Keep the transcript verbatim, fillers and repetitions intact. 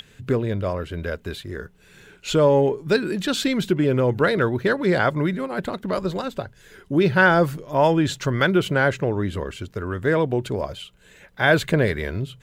billion dollars in debt this year. So th- it just seems to be a no-brainer. Here we have, and we you and I talked about this last time, we have all these tremendous national resources that are available to us as Canadians,